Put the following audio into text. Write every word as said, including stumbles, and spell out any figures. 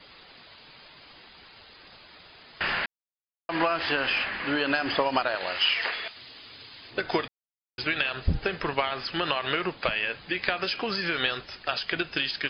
Ambulâncias do I N E M são amarelas. A cor do I N E M tem por base uma norma europeia dedicada exclusivamente às características